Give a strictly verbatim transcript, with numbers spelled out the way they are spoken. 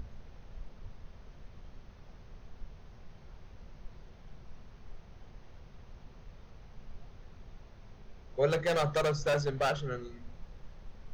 بقول لك انا هضطر استأذن بقى عشان